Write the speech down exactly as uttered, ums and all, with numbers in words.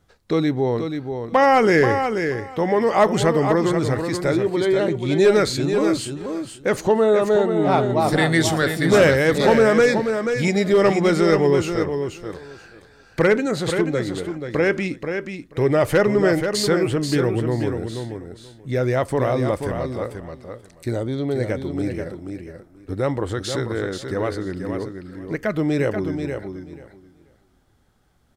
Το λοιπόν, το λοιπόν, πάλι, πάλι, το μόνο, το άκουσα μόνο, τον πρώτο της αρχής σταδίου που λέει γίνει ένας σύνδος, εύχομαι να με θρηνήσουμε θύματα. Ναι, εύχομαι να με γίνει τη ώρα που παίζεται ποδόσφαιρο. Πρέπει να σας τούν τα κείμενα. Πρέπει το να φέρνουμε ξένους εμπειρογνώμονες για διάφορα άλλα θέματα και να δίδουμε εκατομμύρια. Τότε αν προσέξετε, διαβάσετε λίγο, εκατομμύρια από δίδουμε.